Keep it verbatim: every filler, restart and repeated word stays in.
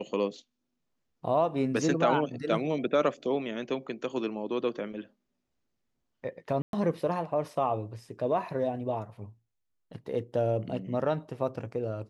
وخلاص. اه بس بينزلوا انت بقى عموما انت عندنا. عموما بتعرف تعوم، يعني انت ممكن تاخد الموضوع ده وتعملها. كنهر بصراحة الحوار صعب، بس كبحر يعني بعرف أهو. ات- ات- مم. اتمرنت فترة كده